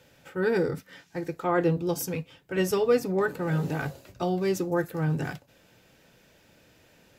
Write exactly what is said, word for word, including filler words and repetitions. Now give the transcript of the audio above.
prove, like the garden blossoming, but there's always work around that, always work around that.